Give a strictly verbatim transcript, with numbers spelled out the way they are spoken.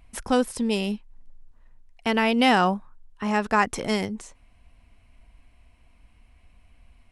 It's close to me, and I know I have got to end.